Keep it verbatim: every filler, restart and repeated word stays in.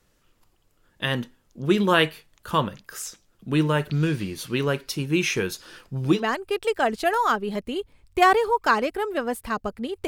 And we like comics. We like movies. We like T V shows. We... કેટલીક અડચણો આવી હતી ત્યારે હું કાર્યક્રમ વ્યવસ્થાપકની